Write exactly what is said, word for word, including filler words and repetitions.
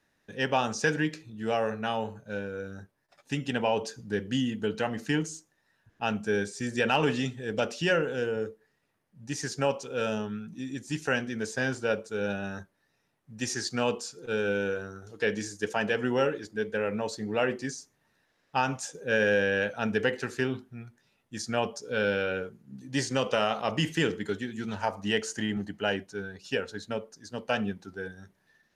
Eva and Cedric, you are now uh, thinking about the B Beltrami fields and uh, sees the analogy, uh, but here uh, this is not, um, it's different in the sense that uh, this is not, uh, okay, this is defined everywhere, is that there are no singularities, and uh, and the vector field is not, uh, this is not a, a B field because you, you don't have the X three multiplied uh, here, so it's not, it's not tangent to the,